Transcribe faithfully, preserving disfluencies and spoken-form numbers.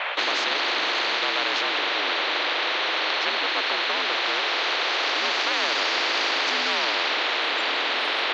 passer dans la région du Pôle. Je ne peux pas comprendre que nos frères du Nord